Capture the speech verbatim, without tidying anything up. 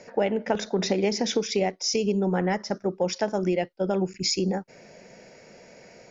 freqüent que els consellers associats siguin nomenats a proposta del director de l'Oficina.